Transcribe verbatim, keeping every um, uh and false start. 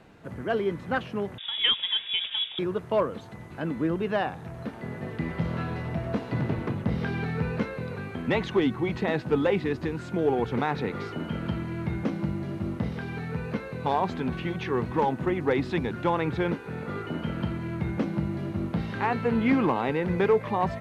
at Pirelli International Field of Forest, and we'll be there. Next week we test the latest in small automatics. Past and future of Grand Prix racing at Donington, and the new line in middle-class